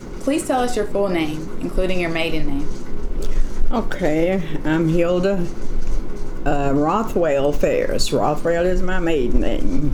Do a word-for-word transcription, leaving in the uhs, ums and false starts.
Please tell us your full name, including your maiden name. Okay, I'm Hilda uh, Rothwell Ferris. Rothwell is my maiden name.